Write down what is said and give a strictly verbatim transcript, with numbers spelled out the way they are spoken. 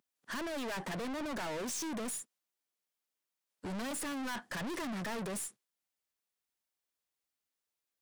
ハノイは食べ物が美味しいです。梅江さんは髪が長いです。